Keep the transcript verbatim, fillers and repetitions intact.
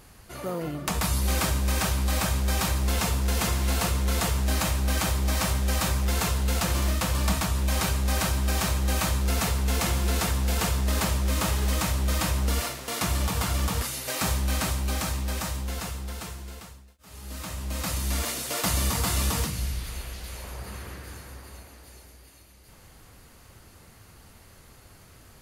Chlorine.